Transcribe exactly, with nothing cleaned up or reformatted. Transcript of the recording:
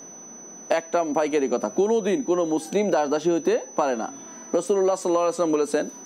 একটা পাইকারি কথা, কোনোদিন কোনো মুসলিম দাস দাসী হইতে পারে না। রাসূলুল্লাহ সাল্লাল্লাহু আলাইহি ওয়াসাল্লাম বলেছেন